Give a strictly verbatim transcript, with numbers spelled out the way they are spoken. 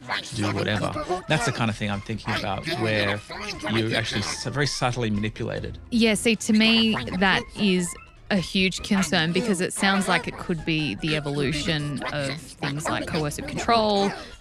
do whatever. That's the kind of thing I'm thinking about, where you're actually very subtly manipulated. Yeah, see, to me, that is a huge concern, because it sounds like it could be the evolution of things like coercive control,